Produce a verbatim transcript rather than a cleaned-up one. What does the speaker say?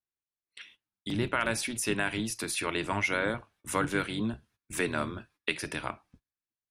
Il est par la suite scénariste sur les Vengeurs, Wolverine, Venom, et cetera.